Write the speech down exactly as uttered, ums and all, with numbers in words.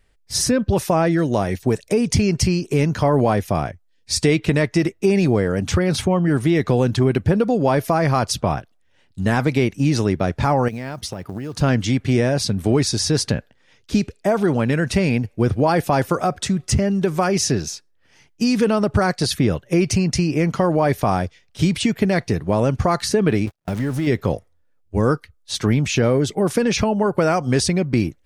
Simplify your life with A T and T in-car Wi-Fi. Stay connected anywhere and transform your vehicle into a dependable Wi-Fi hotspot. Navigate easily by powering apps like real-time G P S and voice assistant. Keep everyone entertained with Wi-Fi for up to ten devices. Even on the practice field, A T and T in-car Wi-Fi keeps you connected while in proximity of your vehicle. Work, stream shows, or finish homework without missing a beat.